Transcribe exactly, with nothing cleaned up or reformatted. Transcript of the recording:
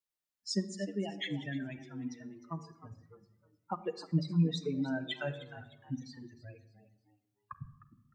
Since every action generates unintended consequences, couplets continuously emerge, overlap, and disintegrate.